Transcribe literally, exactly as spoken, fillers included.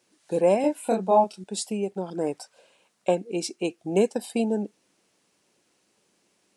Brêfferbod bestiet noch net en is ek net te finen yn it Wâldjierske.